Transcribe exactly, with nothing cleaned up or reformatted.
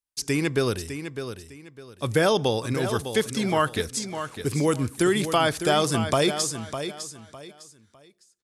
Sustainability. Sustainability. Available in Available over fifty, in over markets, fifty markets with more than thirty-five thousand bikes, bikes, bikes,